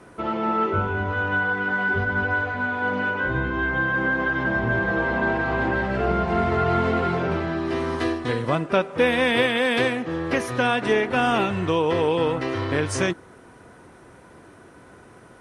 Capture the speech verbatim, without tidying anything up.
Levántate, que está llegando el Señor.